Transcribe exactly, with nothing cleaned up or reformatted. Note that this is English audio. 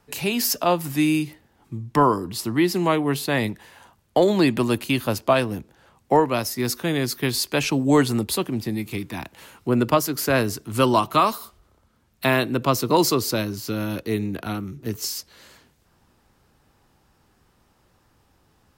case of the birds, the reason why we're saying only b'lekichas bailim or b'asiyas kohen is because special words in the Pesukim to indicate that. When the Pasuk says v'lakach, and the Pasuk also says uh, in um, it's